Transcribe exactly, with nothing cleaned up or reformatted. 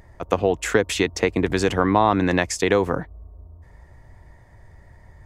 about the whole trip she had taken to visit her mom in the next state over.